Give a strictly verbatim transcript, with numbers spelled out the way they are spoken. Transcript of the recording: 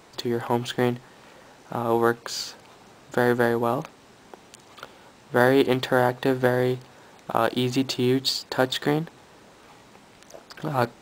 to your home screen. Uh, works very very well. Very interactive, very uh, easy to use touchscreen. Uh,